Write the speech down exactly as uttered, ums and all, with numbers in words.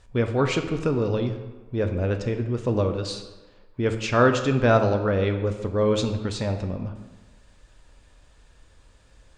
We have worshipped with the lily, we have meditated with the lotus, we have charged in battle array with the rose and the chrysanthemum.